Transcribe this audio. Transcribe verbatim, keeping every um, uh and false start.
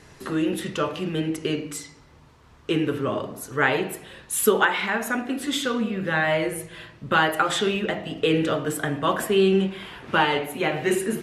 going to document it in the vlogs, right? So I have something to show you guys, but I'll show you at the end of this unboxing. But yeah, this is